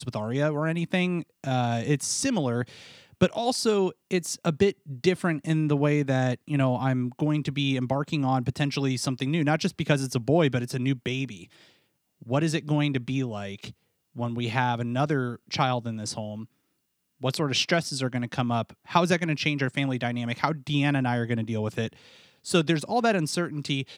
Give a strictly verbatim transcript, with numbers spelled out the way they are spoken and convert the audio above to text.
with Arya or anything. Uh, it's similar, but also it's a bit different in the way that, you know, I'm going to be embarking on potentially something new, not just because it's a boy, but it's a new baby. What is it going to be like when we have another child in this home? What sort of stresses are going to come up? How is that going to change our family dynamic? How Deanna and I are going to deal with it? So there's all that uncertainty.